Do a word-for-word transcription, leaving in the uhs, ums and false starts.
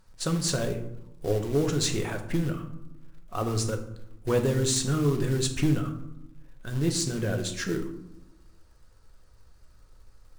Some say all the waters here have puna, others that where there is snow there is puna, and this no doubt is true.